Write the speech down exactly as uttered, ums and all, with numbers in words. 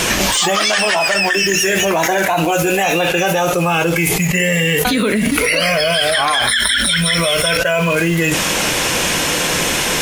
দেখেন না মোর ভাতার মরি দিয়েছে, মোর ভাতারের কাম করার জন্য এক লাখ টাকা দাও তোমার আরো কিস্তিতে। কি করে মোর ভাতারটা মরি গেছে।